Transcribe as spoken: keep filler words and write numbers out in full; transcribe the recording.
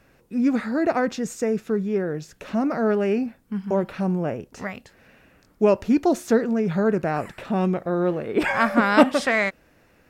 You've heard arches say for years, come early mm-hmm. or come late. Right. Well, people certainly heard about come early. Uh-huh, sure.